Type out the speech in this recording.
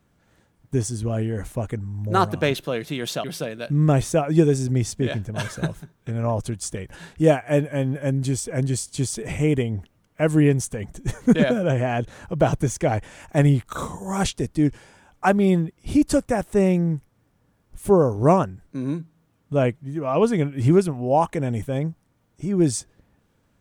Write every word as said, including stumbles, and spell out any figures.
This is why you're a fucking moron. Not the bass player, to yourself. You're saying that. Myself. Yeah, this is me speaking yeah. to myself in an altered state. Yeah, and, and, and just and just just hating every instinct yeah. that I had about this guy. And he crushed it, dude. I mean, he took that thing for a run. Mm-hmm. Like, I wasn't gonna, he wasn't walking anything. He was